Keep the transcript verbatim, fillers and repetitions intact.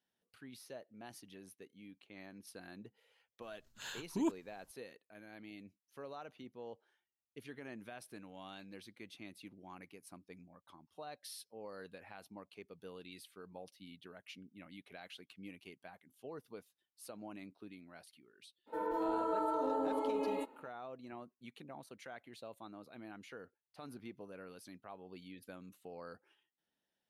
preset messages that you can send, but basically that's it. And I mean, for a lot of people, if you're going to invest in one, there's a good chance you'd want to get something more complex or that has more capabilities for multi-direction. You know, you could actually communicate back and forth with someone, including rescuers. Uh, but for the F K T crowd, you know, you can also track yourself on those. I mean, I'm sure tons of people that are listening probably use them for